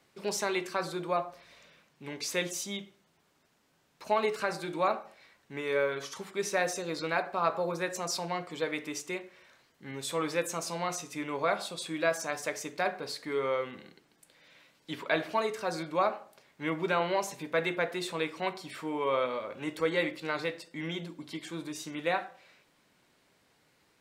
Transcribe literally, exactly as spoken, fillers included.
Ce qui concerne les traces de doigts, donc celle-ci prend les traces de doigts, mais euh, je trouve que c'est assez raisonnable par rapport au Z cinq cent vingt que j'avais testé. Euh, sur le Z cinq cent vingt, c'était une horreur. Sur celui-là, c'est assez acceptable parce que euh, il faut, elle prend les traces de doigts, mais au bout d'un moment, ça ne fait pas dépater sur l'écran qu'il faut euh, nettoyer avec une lingette humide ou quelque chose de similaire.